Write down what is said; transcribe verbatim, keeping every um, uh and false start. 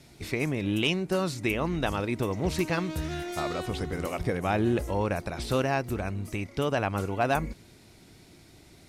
F M, lentos de Onda Madrid Todo Música. Abrazos de Pedro García de Val, hora tras hora, durante toda la madrugada.